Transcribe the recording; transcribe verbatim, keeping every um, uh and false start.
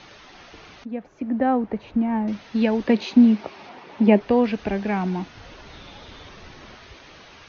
Я всегда уточняю, я уточник, я тоже программа.